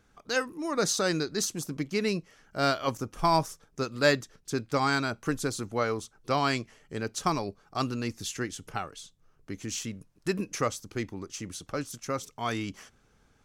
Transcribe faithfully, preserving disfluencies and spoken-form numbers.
They're more or less saying that this was the beginning uh, of the path that led to Diana, Princess of Wales, dying in a tunnel underneath the streets of Paris because she didn't trust the people that she was supposed to trust, that is